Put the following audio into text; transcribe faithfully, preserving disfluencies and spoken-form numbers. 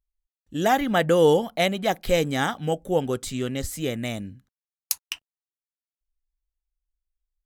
Larry Madowo en ja Kenya mokwongo tiyo ne C N N.